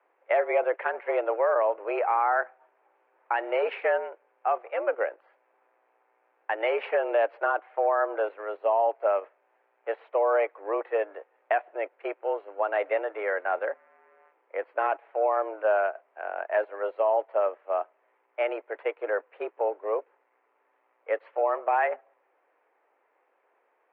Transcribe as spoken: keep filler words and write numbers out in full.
every other country in the world, we are a nation of immigrants. A nation that's not formed as a result of historic, rooted ethnic peoples of one identity or another. It's not formed uh, uh, as a result of uh, any particular people group. It's formed by